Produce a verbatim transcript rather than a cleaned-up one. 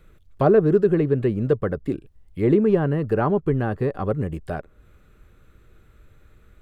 பல விருதுகளை வென்ற இந்தப் படத்தில் எளிமையான கிராமப் பெண்ணாக அவர் நடித்தார்.